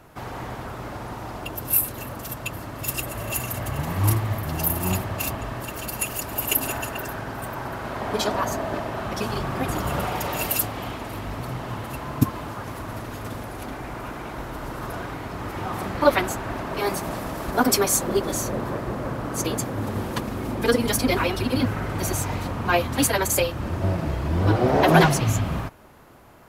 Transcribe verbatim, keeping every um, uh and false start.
Windshield glass. Acuity currency. Hello friends, and welcome to my sleepless state. For those of you who just tuned in, I am Cutie Beauty, and this is my place that I must say, well, I've run out of space.